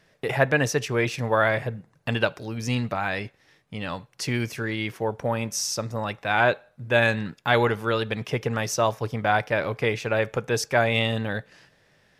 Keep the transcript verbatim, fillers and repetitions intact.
it had been a situation where I had ended up losing by, you know, two, three, four points, something like that, then I would have really been kicking myself looking back at, okay, should I have put this guy in? Or